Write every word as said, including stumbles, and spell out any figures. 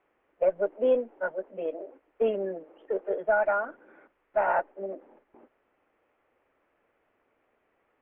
để vượt biên và vượt biển tìm sự tự do đó. Và